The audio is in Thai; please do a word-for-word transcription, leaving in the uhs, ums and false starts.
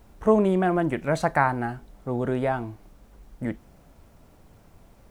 พรุ่งนี้มันวันหยุดราชการนะรู้หรือยังหยุด